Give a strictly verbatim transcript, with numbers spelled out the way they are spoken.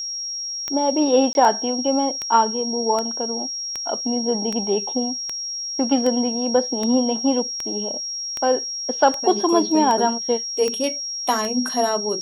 मैं भी यही चाहती हूँ कि मैं आगे मूव ऑन करूँ, अपनी जिंदगी देखूं, क्योंकि जिंदगी बस यही नहीं रुकती है। पर सब कुछ बिल्कुल समझ में आ रहा बिल्कुल। मुझे। देखिए, टाइम खराब